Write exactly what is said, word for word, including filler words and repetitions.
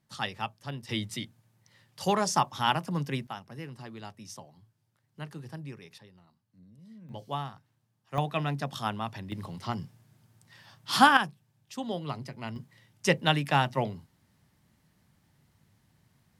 ไทยครับท่านเทจิโทรศัพท์หารัฐมนตรีต่างประเทศของไทยเวลาตีสองนั่นก็คือท่านดิเรกชัยนามบอกว่าเรากำลังจะผ่านมาแผ่นดินของท่านห้าชั่วโมงหลังจากนั้นเจ็ดนาฬิกาตรง